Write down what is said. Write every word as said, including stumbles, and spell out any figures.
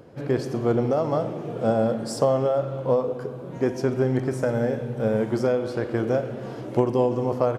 Geçti bölümde ama e, sonra o geçirdiğim iki seneyi e, güzel bir şekilde burada olduğumu fark